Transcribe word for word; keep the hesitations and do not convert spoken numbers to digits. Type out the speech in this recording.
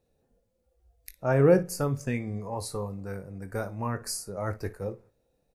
I read something also in the in the Marx article